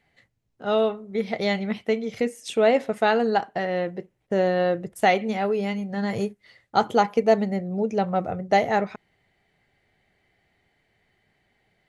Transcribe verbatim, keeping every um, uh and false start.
اه بيح- يعني محتاج يخس شوية، ففعلا لا آه، بت آه، بتساعدني قوي يعني ان انا ايه اطلع كده من المود لما ابقى متضايقة اروح.